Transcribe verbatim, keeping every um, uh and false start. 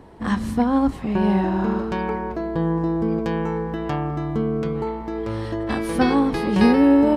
I fall for you. I fall for you.